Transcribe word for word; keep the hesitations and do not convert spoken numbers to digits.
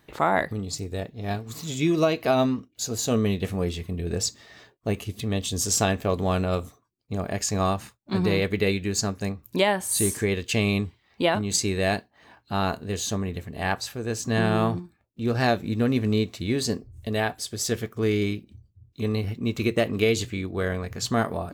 far. When you see that, yeah. Did you like, um, so there's so many different ways you can do this. Like you mentioned the Seinfeld one of, you know, Xing off a mm-hmm. day, every day you do something. Yes. So you create a chain. Yeah. And you see that. Uh, there's so many different apps for this now. Mm. You'll have, you don't even need to use an, an app specifically. You need, need to get that engaged if you're wearing like a smartwatch.